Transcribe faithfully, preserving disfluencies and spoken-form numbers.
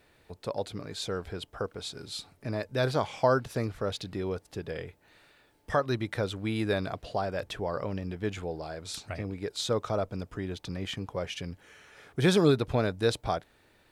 to ultimately serve his purposes. And it, that is a hard thing for us to deal with today, partly because we then apply that to our own individual lives. Right. And we get so caught up in the predestination question, which isn't really the point of this podcast.